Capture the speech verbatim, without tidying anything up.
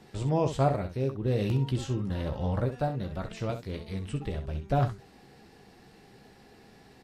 Asmo zarrak, eh, gure eginkizun horretan bertsoak entzutea baita.